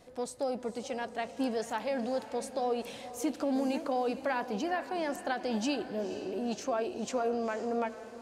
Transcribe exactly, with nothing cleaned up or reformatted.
postoj për të qenë atraktive, sa herë duhet postoj, si të komunikoj, pra të gjitha këto janë strategji, i quaj në